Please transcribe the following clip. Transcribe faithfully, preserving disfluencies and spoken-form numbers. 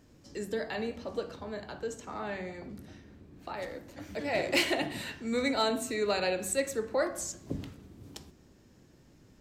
Is there any public comment at this time? Fired. Okay. Moving on to line item six, reports.